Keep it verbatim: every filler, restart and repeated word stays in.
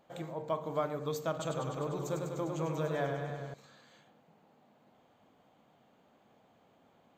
w jakim opakowaniu dostarcza nam producent to urządzenie.